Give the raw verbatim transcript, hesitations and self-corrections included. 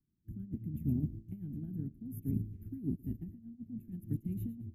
Climate control and leather upholstery prove that economical transportation